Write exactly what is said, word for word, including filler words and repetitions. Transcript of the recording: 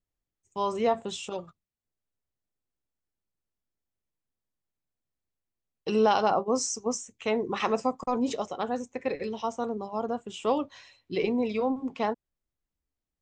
فظيع في الشغل. لا لا، بص بص، كان ما ما تفكرنيش اصلا، انا مش عايزه افتكر ايه اللي حصل النهارده في الشغل، لان اليوم كان